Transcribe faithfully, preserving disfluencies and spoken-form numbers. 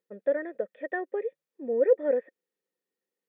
ଅନ୍ତରଣ ଦକ୍ଷତା ଉପରେ ମୋର ଭରସା।